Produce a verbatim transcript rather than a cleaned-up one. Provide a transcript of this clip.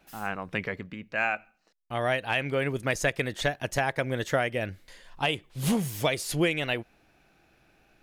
I don't think I could beat that. All right, I'm going to, with my second at- attack, I'm going to try again. I, woof, I swing and I